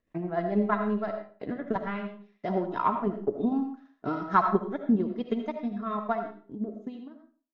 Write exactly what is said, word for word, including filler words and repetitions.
và nhân văn như vậy nó rất là hay. Tại hồi nhỏ mình cũng, ờ, học được rất nhiều cái tính cách hay ho qua những bộ phim á.